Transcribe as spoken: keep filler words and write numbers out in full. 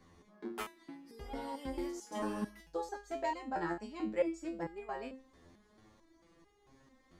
तो सबसे पहले बनाते हैं ब्रेड से बनने वाले